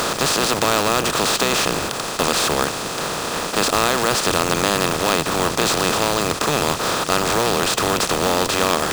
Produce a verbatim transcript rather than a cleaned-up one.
This is a biological station, of a sort. His eye rested on the men in white who were busily hauling the puma on rollers towards the walled yard.